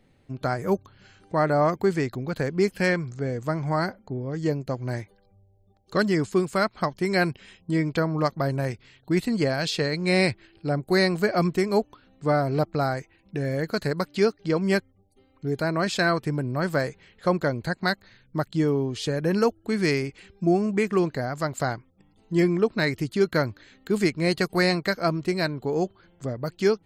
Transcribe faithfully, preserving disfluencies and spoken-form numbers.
tại Úc. Qua đó, quý vị cũng có thể biết thêm về văn hóa của dân tộc này. Có nhiều phương pháp học tiếng Anh, nhưng trong loạt bài này, quý thính giả sẽ nghe, làm quen với âm tiếng Úc và lặp lại để có thể bắt chước giống nhất. Người ta nói sao thì mình nói vậy, không cần thắc mắc, mặc dù sẽ đến lúc quý vị muốn biết luôn cả văn phạm. Nhưng lúc này thì chưa cần, cứ việc nghe cho quen các âm tiếng Anh của Úc và bắt chước